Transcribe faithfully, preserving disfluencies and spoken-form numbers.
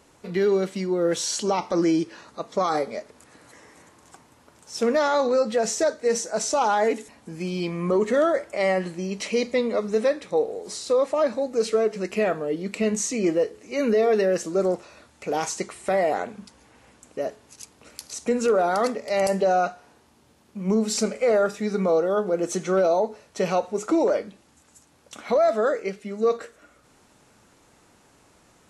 do if you were sloppily applying it. So now we'll just set this aside, the motor and the taping of the vent holes. So if I hold this right up to the camera, you can see that in there there's a little plastic fan that spins around and uh, moves some air through the motor when it's a drill to help with cooling. However, if you look